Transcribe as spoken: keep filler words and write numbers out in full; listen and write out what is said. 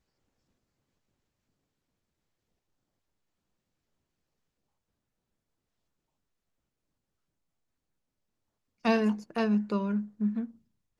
Evet, evet doğru. Hı hı.